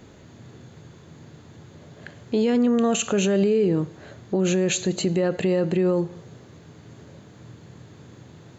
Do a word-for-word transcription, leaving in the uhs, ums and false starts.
Я немножко жалею уже, что тебя приобрел.